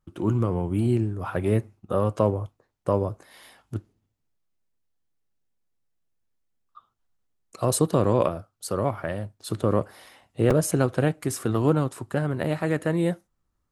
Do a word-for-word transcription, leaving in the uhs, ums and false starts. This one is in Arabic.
بتقول مواويل وحاجات، اه طبعا. طبعا. بت... اه صوتها رائع بصراحة، يعني صوتها رائع. هي بس لو تركز في الغنى وتفكها من اي حاجة تانية